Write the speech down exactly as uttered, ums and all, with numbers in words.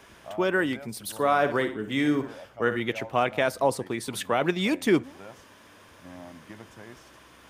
Twitter. You can subscribe, rate, review, wherever you get your podcasts. Also, please subscribe to the YouTube. And give a taste.